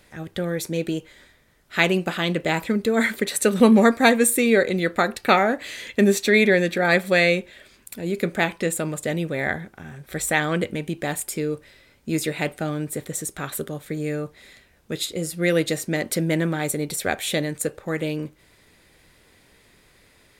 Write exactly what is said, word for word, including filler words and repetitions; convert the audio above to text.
outdoors, maybe hiding behind a bathroom door for just a little more privacy, or in your parked car in the street or in the driveway. Uh, you can practice almost anywhere. Uh, for sound, it may be best to use your headphones if this is possible for you, which is really just meant to minimize any disruption and supporting